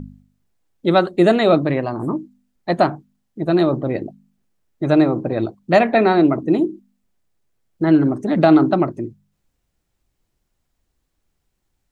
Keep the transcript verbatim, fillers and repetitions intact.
ಇವಾಗ ಇದನ್ನ ಇವಾಗ ಬರೆಯಲ್ಲ ನಾನು, ಆಯ್ತಾ? ಇದನ್ನ ಇವಾಗ ಬರೆಯಲ್ಲ ಇದನ್ನ ಇವಾಗ ಬರೆಯಲ್ಲ ಡೈರೆಕ್ಟ್ ಆಗಿ ನಾನೇನ್ ಮಾಡ್ತೀನಿ ನಾನೇನ್ ಮಾಡ್ತೀನಿ ಡನ್ ಅಂತ ಮಾಡ್ತೀನಿ.